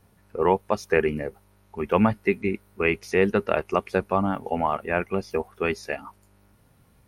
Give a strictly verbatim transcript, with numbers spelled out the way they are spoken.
Euroopast erinev, kuid ometigi võiks eeldada, et lapsevanem oma järglasi ohtu ei sea.